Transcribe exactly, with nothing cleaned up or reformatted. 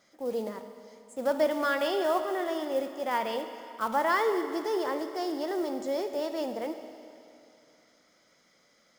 கூறினார். சிவபெருமானே யோக நிலையில் இருக்கிறாரே, அவரால் இவ்விதை அளிக்க இயலும் என்று தேவேந்திரன்